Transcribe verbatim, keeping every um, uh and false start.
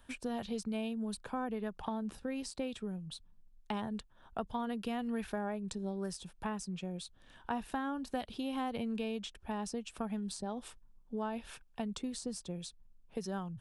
that his name was carded upon three staterooms, and, upon again referring to the list of passengers, I found that he had engaged passage for himself, wife, and two sisters, his own.